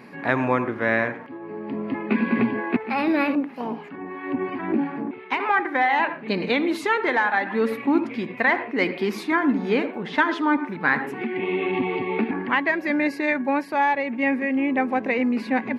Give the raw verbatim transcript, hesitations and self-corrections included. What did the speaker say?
M want to wear. M want to wear. M want to wear, une émission de la radio Scout qui traite les questions liées au changement climatique. Mesdames et messieurs, bonsoir et bienvenue dans votre émission